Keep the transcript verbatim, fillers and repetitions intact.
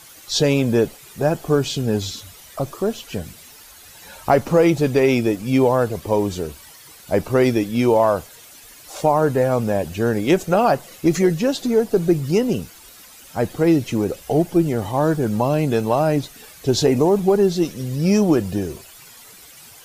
saying that that person is a Christian. I pray today that you aren't a poser. I pray that you are far down that journey. If not, if you're just here at the beginning, I pray that you would open your heart and mind and lives to say, Lord, what is it you would do?